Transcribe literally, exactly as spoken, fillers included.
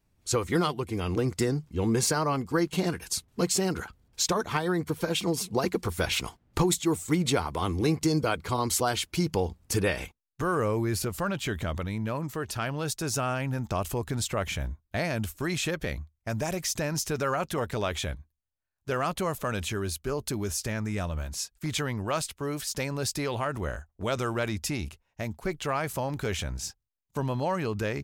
So if you're not looking on LinkedIn, you'll miss out on great candidates like Sandra. Start hiring professionals like a professional. Post your free job on linkedin dot com slash people today. Burrow is a furniture company known for timeless design and thoughtful construction and free shipping, and that extends to their outdoor collection. Their outdoor furniture is built to withstand the elements, featuring rust-proof stainless steel hardware, weather-ready teak, and quick-dry foam cushions. For Memorial Day,